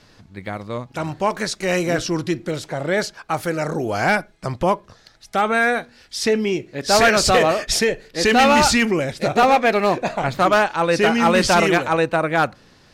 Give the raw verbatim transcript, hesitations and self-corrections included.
Ricardo... Tampoc és que hagi sortit pels carrers a fer la rua, eh? Tampoc... Estava semi... Estava se, no estava. Se, se, semi-invisible. Estava, estava, però no. Estava aletargat, aletargat